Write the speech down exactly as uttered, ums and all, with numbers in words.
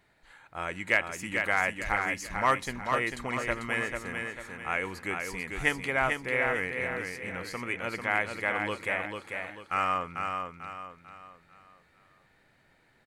Uh, you got to uh, see you your guy Tyrese Martin play twenty-seven minutes, and uh, it was good uh, seeing him get out him there. And, and, and, you know, some of the other guys you got to look at. Um, um,